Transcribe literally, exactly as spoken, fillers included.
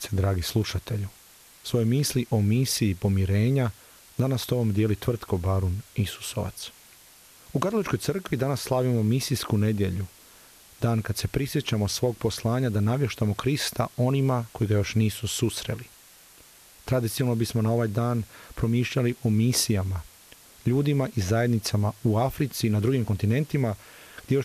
Dragi slušatelju, svoje misli o misiji pomirenja danas s ovom dijeli Tvrtko Barun Isusovac. U Katoličkoj crkvi danas slavimo misijsku nedjelju, dan kad se prisjećamo svog poslanja da navještamo Krista onima koji ga još nisu susreli. Tradicionalno bismo na ovaj dan promišljali o misijama, ljudima i zajednicama u Africi i na drugim kontinentima gdje još